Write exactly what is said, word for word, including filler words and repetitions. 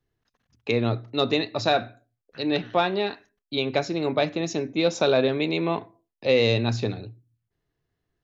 que no, no tiene, o sea, en España y en casi ningún país tiene sentido salario mínimo eh, nacional.